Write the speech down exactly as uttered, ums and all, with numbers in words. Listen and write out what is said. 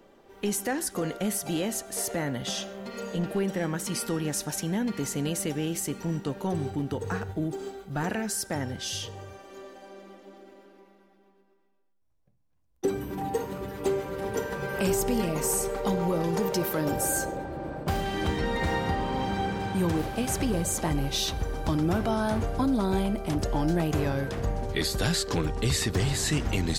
Estás con S B S Spanish. Encuentra más historias fascinantes en sbs.com.au barra Spanish. S B S, a world of difference. You're with S B S Spanish, on mobile, online and on radio. Estás con S B S en español.